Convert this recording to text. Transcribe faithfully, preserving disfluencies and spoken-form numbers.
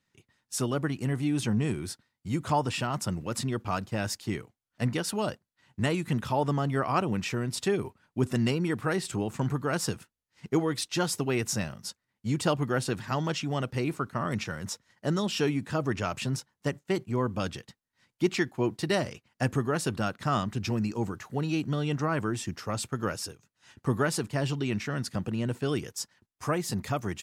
Celebrity interviews or news, you call the shots on what's in your podcast queue. And guess what? Now you can call them on your auto insurance too with the Name Your Price tool from Progressive. It works just the way it sounds. You tell Progressive how much you want to pay for car insurance, and they'll show you coverage options that fit your budget. Get your quote today at Progressive dot com to join the over twenty-eight million drivers who trust Progressive. Progressive Casualty Insurance Company and Affiliates. Price and coverage